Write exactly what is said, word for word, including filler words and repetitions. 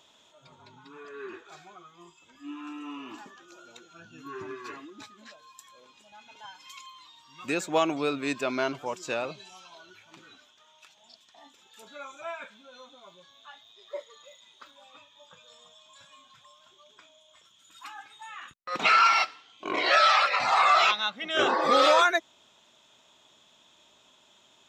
This one will be the man for sale.